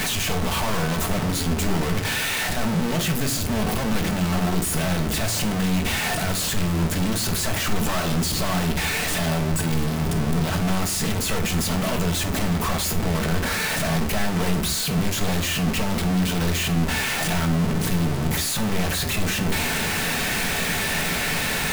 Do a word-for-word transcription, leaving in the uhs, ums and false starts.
to show the horror of what was endured. Um, much of this is more public now with uh, testimony as to the use of sexual violence by um, the Hamas insurgents and others who came across the border, uh, gang rapes, mutilation, genital mutilation, um, the summary execution.